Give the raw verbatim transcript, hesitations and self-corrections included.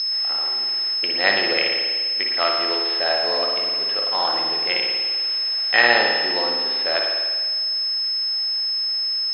um, in any way, because you will set your input to on in the game. And you want to set